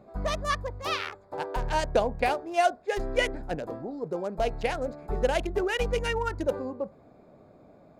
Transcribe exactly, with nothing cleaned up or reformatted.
Good luck with that! Uh, uh, uh, don't count me out just yet. Another rule of the One Bite Challenge is that I can do anything I want to the food before...